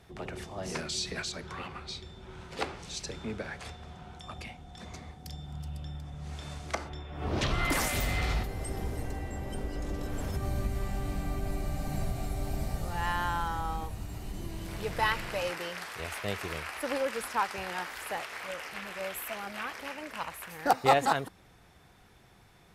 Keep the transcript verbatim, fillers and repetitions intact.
Butterflies? Yes, yes, I promise. Just take me back. Okay. Wow. You're back, baby. Yes, thank you, baby. So we were just talking off set, and he goes, so I'm not Kevin Costner. Yes, I'm